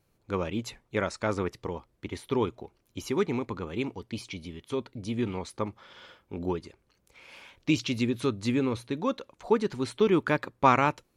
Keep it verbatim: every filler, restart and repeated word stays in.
говорить и рассказывать про перестройку. И сегодня мы поговорим о тысяча девятьсот девяностом годе. тысяча девятьсот девяностый год входит в историю как парад